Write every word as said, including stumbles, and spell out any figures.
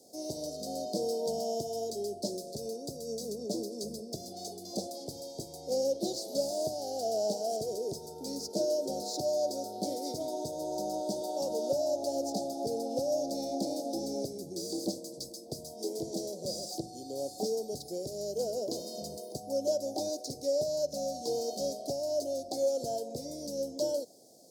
Whenever we're together, you're the kind of girl I need in my life.